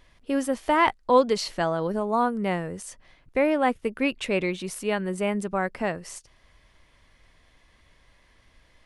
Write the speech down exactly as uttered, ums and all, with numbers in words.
He was a fat, oldish fellow with a long nose, very like the Greek traders you see on the Zanzibar coast.